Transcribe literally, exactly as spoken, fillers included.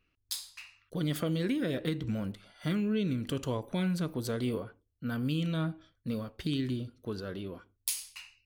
Kwenye familia ya Edmund, Henry ni mtoto wa kwanza kuzaliwa na Mina ni wa pili kuzaliwa.